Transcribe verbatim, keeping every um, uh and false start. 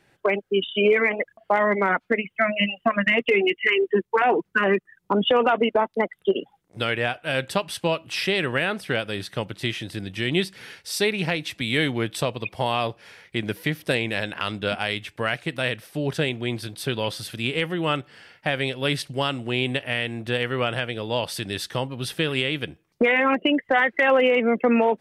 went this year, and Burrum are pretty strong in some of their junior teams as well. So I'm sure they'll be back next year. No doubt. Uh, top spot shared around throughout these competitions in the juniors. C D H B U were top of the pile in the fifteen and under age bracket. They had fourteen wins and two losses for the year. Everyone having at least one win and uh, everyone having a loss in this comp. It was fairly even. Yeah, I think so. Fairly even from more